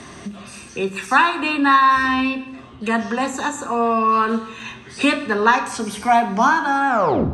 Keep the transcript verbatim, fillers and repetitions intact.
It's Friday night. God bless us all. Hit the like, subscribe button.